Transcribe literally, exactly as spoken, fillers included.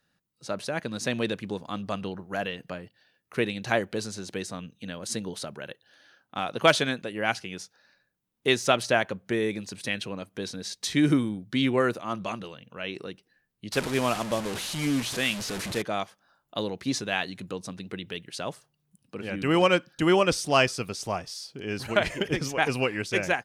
Substack in the same way that people have unbundled Reddit by creating entire businesses based on, you know, a single subreddit. Uh, the question that you're asking is, is Substack a big and substantial enough business to be worth unbundling, right? Like, you typically want to unbundle huge things. So if you take off a little piece of that, you could build something pretty big yourself. But if yeah, you, do we want to do we want a slice of a slice? Is what right, is, exactly. is what you're saying? Exactly.